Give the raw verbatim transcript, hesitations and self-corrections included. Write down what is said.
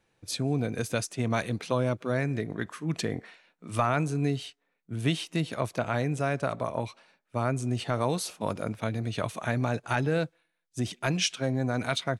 ist das Thema Employer Branding, Recruiting wahnsinnig wichtig auf der einen Seite, aber auch wahnsinnig herausfordernd, weil nämlich auf einmal alle sich anstrengen, ein attraktives